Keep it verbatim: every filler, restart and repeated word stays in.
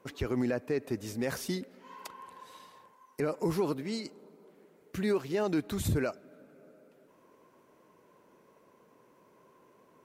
qui remuent la tête et disent merci. Et bien aujourd'hui, plus rien de tout cela.